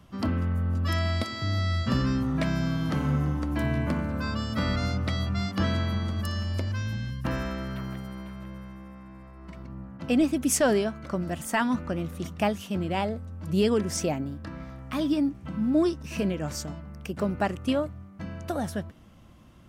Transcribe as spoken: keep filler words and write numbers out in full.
En este episodio conversamos con el fiscal general Diego Luciani, alguien muy generoso que compartió toda su experiencia.